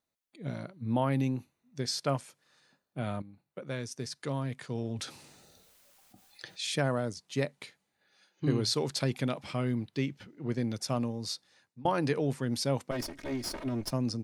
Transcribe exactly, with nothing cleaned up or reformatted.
uh, mining this stuff. Um, but there's this guy called Sharaz Jek, who hmm. was sort of taken up home deep within the tunnels, mined it all for himself, basically, sitting on tons and